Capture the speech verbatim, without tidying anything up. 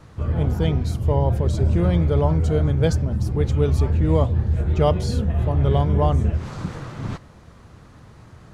in things for, for securing the long-term investments, which will secure jobs from the long run.